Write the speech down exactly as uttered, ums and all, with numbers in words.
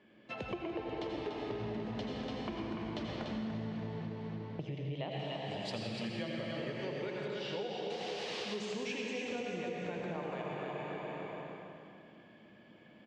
Юрий Беляк. Александр Цыпенко. Это брейкфаст-шоу. Вы слушаете программу.